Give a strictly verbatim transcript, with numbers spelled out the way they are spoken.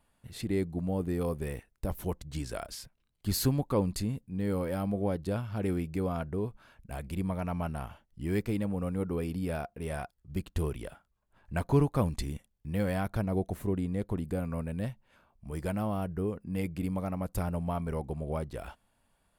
cirĩ ngumo thĩ yothe ta Fort Jesus. Kisumu County nĩyo ya mũgwanja harĩ ũingĩ wa andũ na ngiri magana mana, yũĩkaine mũno nĩ ũndũ wa iria rĩa Victoria. Nakuru County nĩyo ya kana gũkũ bũrũri-inĩ kũringana na ũnene, mũigana wa andũ nĩ ngiri magana matano ma mĩrongo mũgwanja.